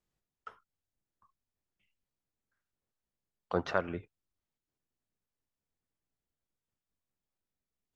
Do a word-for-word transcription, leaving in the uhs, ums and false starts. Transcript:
con Charlie.